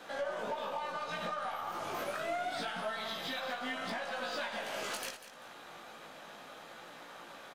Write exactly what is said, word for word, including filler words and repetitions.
Separation just a few tenths of a second.